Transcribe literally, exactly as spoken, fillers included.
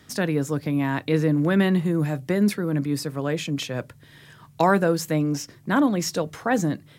study is looking at is in women who have been through an abusive relationship, are those things not only still present,